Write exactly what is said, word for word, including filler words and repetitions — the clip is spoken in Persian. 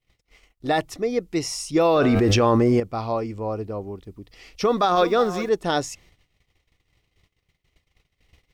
لطمه بسیاری به جامعه بهایی وارد آورده بود، چون بهایان زیر تأثیر